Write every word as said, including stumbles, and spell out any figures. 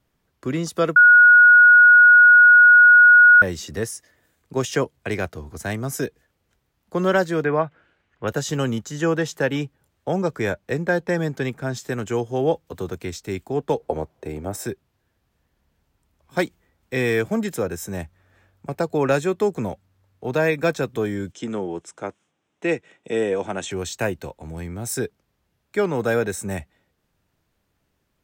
プリンシパル石です。ご視聴ありがとうございます。このラジオでは私の日常でしたり音楽やエンターテインメントに関しての情報をお届けしていこうと思っています。はい、えー、本日はですねまたこうラジオトークのお題ガチャという機能を使って、えー、お話をしたいと思います。今日のお題はですね、